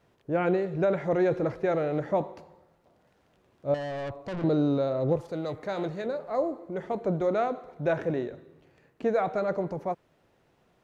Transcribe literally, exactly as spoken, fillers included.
يعني لنا حرية الاختيار أن نحط طقم غرفة النوم كامل هنا أو نحط الدولاب داخلية. كذا أعطيناكم تفاصيل